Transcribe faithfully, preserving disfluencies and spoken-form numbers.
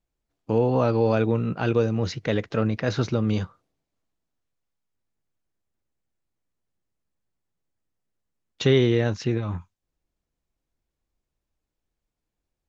O hago algún, algo de música electrónica, eso es lo mío. Sí, han sido.